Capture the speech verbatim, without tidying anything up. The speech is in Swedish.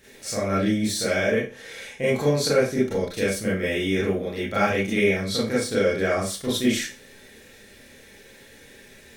Analyser, en konservativ podcast med mig, Ronny Berggren, som kan stödjas på Swish.